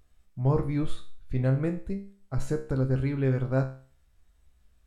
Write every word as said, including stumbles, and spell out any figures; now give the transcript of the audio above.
Morbius finalmente acepta la terrible verdad.